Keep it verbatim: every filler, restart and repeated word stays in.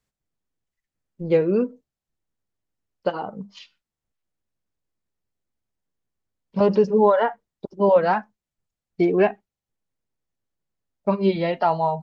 Dữ tợn. Thôi tôi thua đó, tôi thua rồi đó, chịu đó. Con gì vậy, tò mò?